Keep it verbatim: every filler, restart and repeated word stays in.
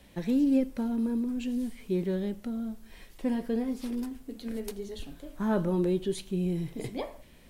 Riez pas, maman, je ne filerai pas. Tu la connais, celle-là? Tu me l'avais déjà chantée. Ah bon, ben tout ce qui est... C'est bien.